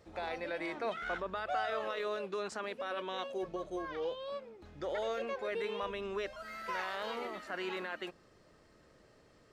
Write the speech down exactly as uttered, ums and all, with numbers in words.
Kain nila dito. Pababa tayo ngayon doon sa may para mga kubo-kubo. Doon pwedeng mamingwit ng sarili nating